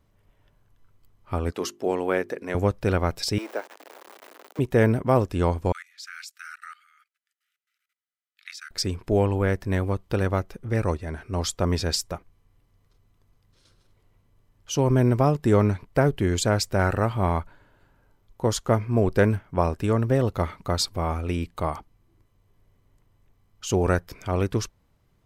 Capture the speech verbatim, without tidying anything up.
Hallituspuolueet neuvottelevat siitä, miten valtio voi säästää rahaa. Lisäksi puolueet neuvottelevat verojen nostamisesta. Suomen valtion täytyy säästää rahaa, koska muuten valtion velka kasvaa liikaa. Suuret hallitus